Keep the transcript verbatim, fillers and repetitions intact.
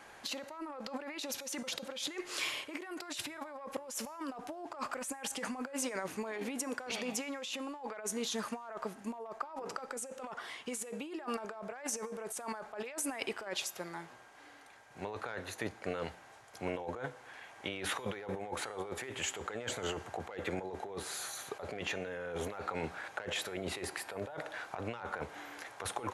Черепанова, добрый вечер, спасибо, что пришли. Игорь Анатольевич, первый вопрос вам. На полках красноярских магазинов мы видим каждый день очень много различных марок молока. Вот как из этого изобилия, многообразия выбрать самое полезное и качественное? Молока действительно много. И сходу я бы мог сразу ответить, что, конечно же, покупайте молоко, с, отмеченное знаком качества и несельский стандарт. Однако, поскольку